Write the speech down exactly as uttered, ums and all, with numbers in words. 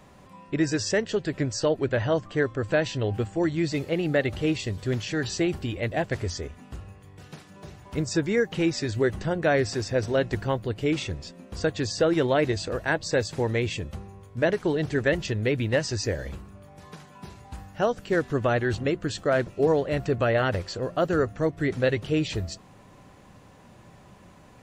It is essential to consult with a healthcare professional before using any medication to ensure safety and efficacy. In severe cases where tungiasis has led to complications, such as cellulitis or abscess formation, medical intervention may be necessary. Healthcare providers may prescribe oral antibiotics or other appropriate medications